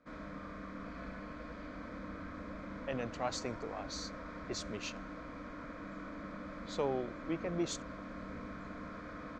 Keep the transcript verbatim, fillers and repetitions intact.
and entrusting to us His mission. So we can be